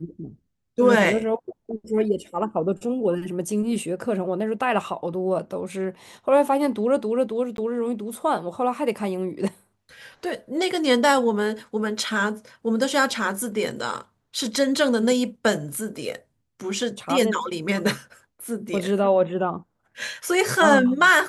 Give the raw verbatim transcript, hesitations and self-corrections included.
就是很多时对，候，那时候也查了好多中国的什么经济学课程，我那时候带了好多，都是后来发现读着读着读着读着容易读串，我后来还得看英语的。对，那个年代我们我们查我们都是要查字典的，是真正的那一本字典，不是查那，电脑里面的字典，我知道，我知道所以很啊，慢